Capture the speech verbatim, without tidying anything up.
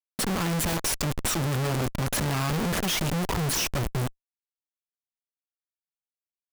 zum Einsatz, dazu gehören Porzellan und verschiedene Kunststoffe.